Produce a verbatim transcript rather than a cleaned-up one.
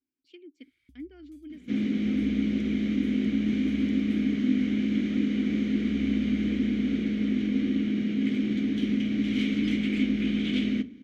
Они должны были...